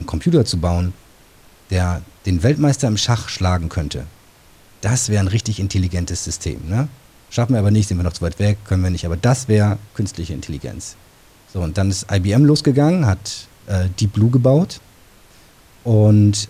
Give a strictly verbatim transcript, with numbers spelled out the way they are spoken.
einen Computer zu bauen, der den Weltmeister im Schach schlagen könnte. Das wäre ein richtig intelligentes System, ne? Schaffen wir aber nicht, sind wir noch zu weit weg, können wir nicht. Aber das wäre künstliche Intelligenz. So, und dann ist I B M losgegangen, hat äh, Deep Blue gebaut. Und